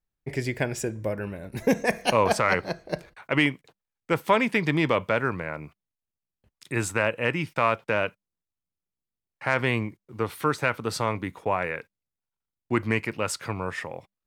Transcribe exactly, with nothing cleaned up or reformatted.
Because you kind of said Butterman. Oh, sorry. I mean, the funny thing to me about Better Man is that Eddie thought that having the first half of the song be quiet would make it less commercial.